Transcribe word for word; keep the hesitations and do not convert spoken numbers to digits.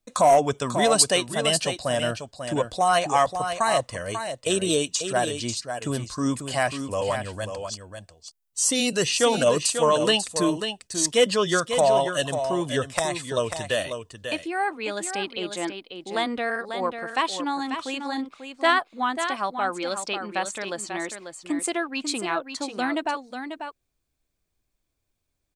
call with the call Real Estate, the real financial, estate planner financial Planner to apply, to our, apply proprietary our proprietary eighty-eight strategies, strategies to improve, to improve cash, flow, cash on your flow on your rentals. See the show, See notes, the show for notes for a link to, a link to schedule your schedule call your and improve and your cash, improve flow, your cash today. flow today. If you're a real, if estate, you're a real agent, estate agent, lender, lender or, professional or professional in Cleveland, in Cleveland that wants that to help wants our real estate, our investor, real estate listeners, listeners, consider reaching consider out reaching to learn out about, to learn about